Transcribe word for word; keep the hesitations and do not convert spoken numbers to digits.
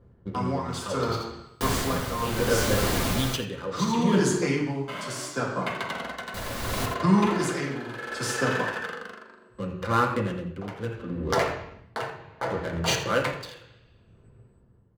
I want us to reflect on this. Who is able to step up? Who is able to step up? Und Tag in einem dunklen Flur, durch einen Spalt